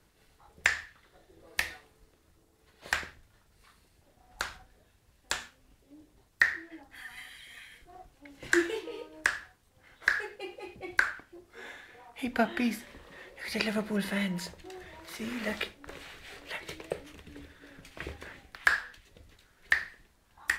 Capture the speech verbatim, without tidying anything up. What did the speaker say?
Hey puppies, look at the Liverpool fans. See, look. Look.